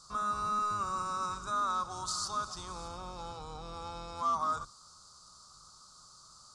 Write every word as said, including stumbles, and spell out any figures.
من ذا غصة وعذاب